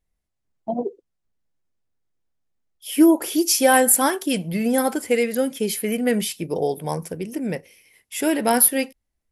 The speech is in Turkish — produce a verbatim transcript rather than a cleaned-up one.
O- Yok hiç, yani sanki dünyada televizyon keşfedilmemiş gibi oldum, anlatabildim mi? Şöyle ben sürekli